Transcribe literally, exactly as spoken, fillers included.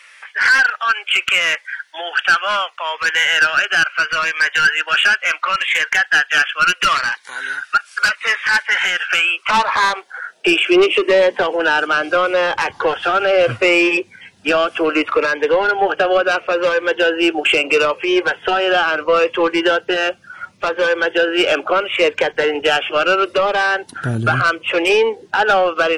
هر آنچه که محتوا قابل ارائه در فضای مجازی باشد امکان شرکت در جشنواره دارد و البته سطح حرفه‌ای تر هم پیش بینی شده تا هنرمندان عکاسان حرفه‌ای یا تولید کنندگان محتوا در فضای مجازی، موشنگرافی و سایر انواع تولیدات فضای مجازی امکان شرکت در این جشنواره رو دارند و همچنین علاوه بر